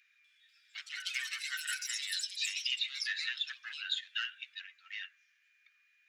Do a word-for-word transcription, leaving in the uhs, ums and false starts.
Objetivo de esta estrategia: se inicia un descenso poblacional y territorial.